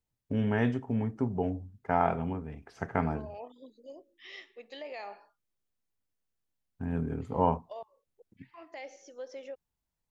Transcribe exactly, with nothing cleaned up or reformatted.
Um médico muito bom. Caramba, velho, que sacanagem. Oh, muito legal. Meu Deus. Ó, Ó, o que acontece se você jogar?